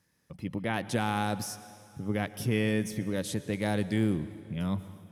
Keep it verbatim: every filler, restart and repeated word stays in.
But people got jobs, people got kids, people got shit they gotta do, you know?